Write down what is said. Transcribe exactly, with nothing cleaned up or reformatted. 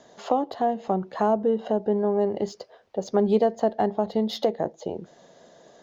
Vorteil von Kabelverbindungen ist, dass man jederzeit einfach den Stecker ziehen kann.